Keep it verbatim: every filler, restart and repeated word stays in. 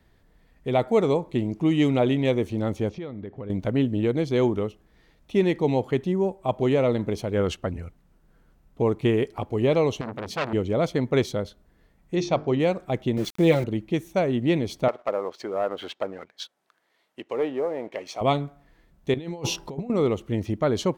El acuerdo, que incluye una línea de financiación de cuarenta mil millones de euros, tiene como objetivo apoyar al empresariado español, porque apoyar a los empresarios y a las empresas es apoyar a quienes crean riqueza y bienestar para los ciudadanos españoespañoles. Y por ello, en CaixaBank tenemos como uno de los principales objetivos